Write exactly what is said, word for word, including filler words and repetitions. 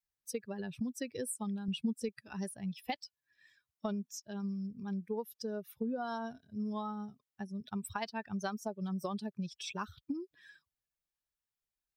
schmutzig, weil er schmutzig ist, sondern schmutzig heißt eigentlich fett. Und ähm, man durfte früher nur, also am Freitag, am Samstag und am Sonntag nicht schlachten.